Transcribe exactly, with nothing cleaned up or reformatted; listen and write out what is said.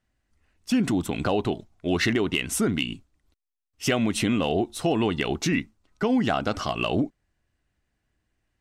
建筑总高度五十六点四米，项目群楼错落有致，高雅的塔楼。